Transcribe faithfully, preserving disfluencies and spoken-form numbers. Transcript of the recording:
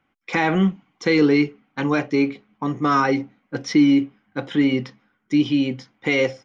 Cefn, teulu, enwedig, ond mai, y tŷ, y pryd, dihud, peth.